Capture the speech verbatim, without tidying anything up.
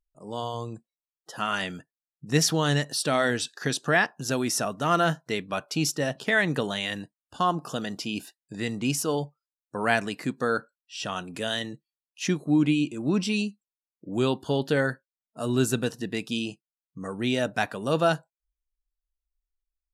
a long time. This one stars Chris Pratt, Zoe Saldana, Dave Bautista, Karen Gillan, Pom Klementieff, Vin Diesel, Bradley Cooper, Sean Gunn, Chukwudi Iwuji, Will Poulter, Elizabeth Debicki, Maria Bakalova,